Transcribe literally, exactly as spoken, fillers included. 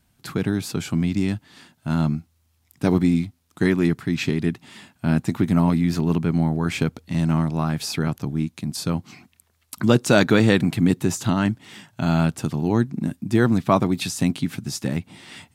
Twitter, social media. Um, that would be greatly appreciated. Uh, I think we can all use a little bit more worship in our lives throughout the week. And so let's uh, go ahead and commit this time uh, to the Lord. Dear Heavenly Father, we just thank you for this day.